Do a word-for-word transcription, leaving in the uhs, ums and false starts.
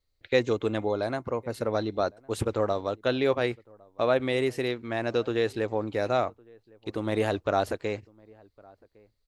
के जो तूने बोला है ना प्रोफेसर वाली बात, उस पर थोड़ा वर्क कर लियो भाई। और भाई मेरी सिर्फ, मैंने तो तुझे इसलिए फ़ोन किया था कि तू मेरी हेल्प करा सके।